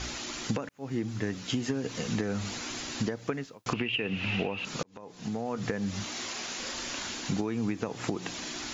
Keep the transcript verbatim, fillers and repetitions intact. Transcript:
But for him, the Jesus, the Japanese occupation was about more than going without food.